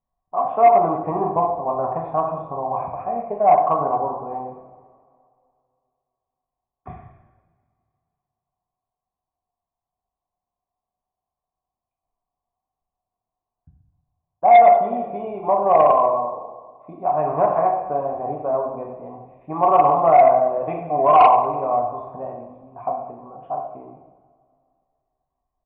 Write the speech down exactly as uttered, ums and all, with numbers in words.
معرفش بقى كنا مستنيين البصم ولا ما كانش عارف نفسه يروح حاجة كده قذرة برضه يعني. لا لا، في في مرة، في يعني هناك حاجات غريبة أوي بجد يعني. في مرة إن هما ركبوا ورا عربية دوس خناقة دي لحد ما- مش عارف فين.